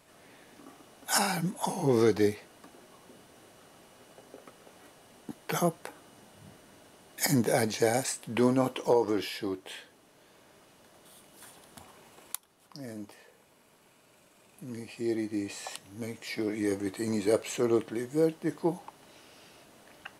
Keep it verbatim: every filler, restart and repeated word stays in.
arm over the top and adjust. Do not overshoot. And here it is. Make sure everything is absolutely vertical.